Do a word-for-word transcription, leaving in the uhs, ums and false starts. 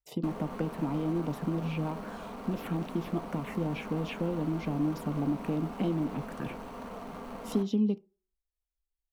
في مطبات معيّنة بس نرجع نفهم كيف نقطع فيها شوي شوي لنرجع نوصل لمكان آمن أكتر. في جملة